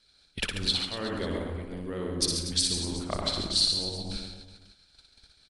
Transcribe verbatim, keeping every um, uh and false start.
It was hard going in the roads of Mister Wilcox's soul.